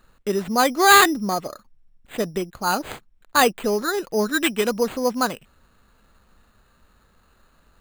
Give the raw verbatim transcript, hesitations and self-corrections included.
"It is my grandmother," said Big Klaus. "I killed her in order to get a bushel of money."